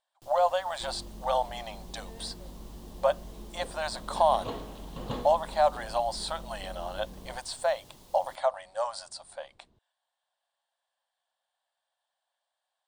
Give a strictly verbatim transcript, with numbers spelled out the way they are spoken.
Well, they were just well-meaning dupes. But if there's a con, Oliver Cowdery is almost certainly in on it. If it's fake, Oliver Cowdery knows it's a fake.